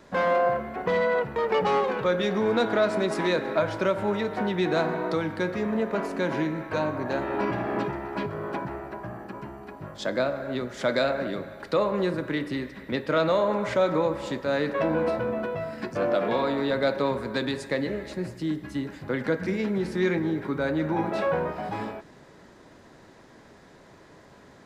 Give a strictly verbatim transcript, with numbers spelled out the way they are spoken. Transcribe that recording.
Побегу на красный свет, оштрафуют, не беда, только ты мне подскажи, когда. Шагаю, шагаю, кто мне запретит, метроном шагов считает путь. За тобою я готов до бесконечности идти, только ты не сверни куда-нибудь.